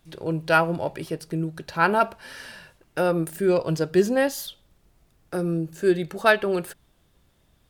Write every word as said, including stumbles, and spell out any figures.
und darum, ob ich jetzt genug getan habe ähm, für unser Business, ähm, für die Buchhaltung und